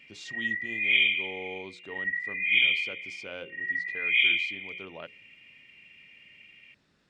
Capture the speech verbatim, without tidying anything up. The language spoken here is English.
the sweeping angles, going from, you know, set to set with these characters, seeing what they're like.